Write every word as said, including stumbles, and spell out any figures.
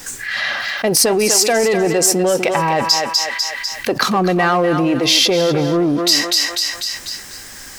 And so we, so started, we started with this with look, look at, at the commonality, the shared root